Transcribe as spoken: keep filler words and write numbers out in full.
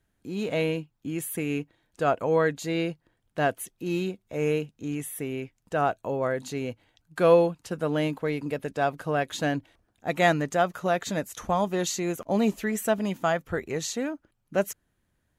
E A E C dot org. That's E A E C dot org. Go to the link where you can get the Dove Collection. Again, the Dove Collection, it's twelve issues, only three dollars and seventy-five cents per issue. That's